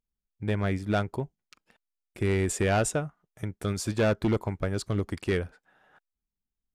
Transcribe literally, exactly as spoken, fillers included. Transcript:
de maíz blanco que se asa, entonces ya tú lo acompañas con lo que quieras.